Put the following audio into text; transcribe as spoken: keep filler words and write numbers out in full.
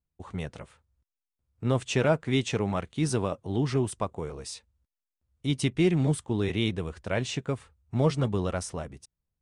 метров. Но вчера к вечеру Маркизова лужа успокоилась. И теперь мускулы рейдовых тральщиков можно было расслабить.